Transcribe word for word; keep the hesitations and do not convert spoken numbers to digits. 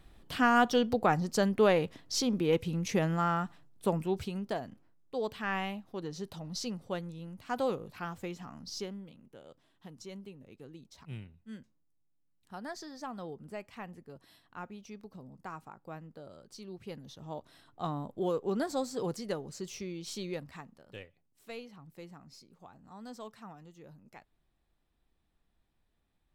它就是不管是针对性别平权啦、种族平等、堕胎或者是同性婚姻，它都有它非常鲜明的很坚定的一个立场。嗯嗯，好，那事实上呢，我们在看这个 R B G 不可能大法官的纪录片的时候，呃，我我那时候是我记得我是去戏院看的，对，非常非常喜欢，然后那时候看完就觉得很感